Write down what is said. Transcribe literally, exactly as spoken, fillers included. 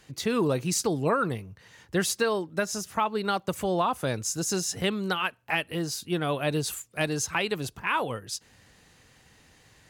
too. Like, he's still learning. There's still, this is probably not the full offense. This is him not at his, you know, at his, at his height of his powers.